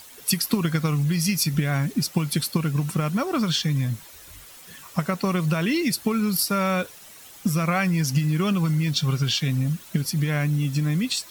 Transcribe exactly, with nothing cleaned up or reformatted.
текстуры, которые вблизи тебя, используют текстуры, грубо говоря, одного разрешения, а которые вдали используются заранее сгенеренного меньшего разрешения. И у тебя не динамически